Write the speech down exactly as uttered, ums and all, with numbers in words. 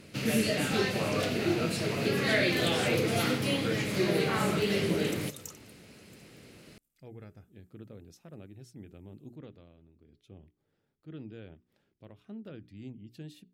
억울하다. 예, 그러다가 이제 살아나긴 했습니다만 억울하다는 거였죠. 그런데 바로 한 달 뒤인 이천십팔